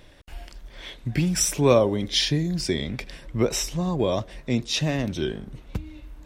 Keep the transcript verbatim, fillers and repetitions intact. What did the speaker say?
Be slow in choosing, but slower in changing.